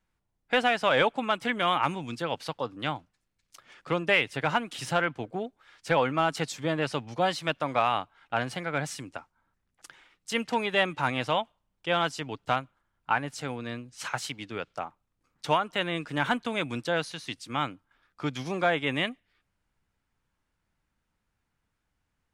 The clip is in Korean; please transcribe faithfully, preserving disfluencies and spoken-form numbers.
회사에서 에어컨만 틀면 아무 문제가 없었거든요. 그런데 제가 한 기사를 보고 제가 얼마나 제 주변에 대해서 무관심했던가라는 생각을 했습니다. 찜통이 된 방에서 깨어나지 못한 아내 체온은 사십이 도였다. 저한테는 그냥 한 통의 문자였을 수 있지만 그 누군가에게는